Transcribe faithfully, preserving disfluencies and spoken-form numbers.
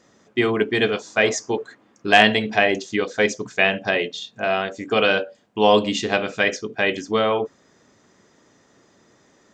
build a bit of a Facebook landing page for your Facebook fan page. Uh, if you've got a blog, you should have a Facebook page as well.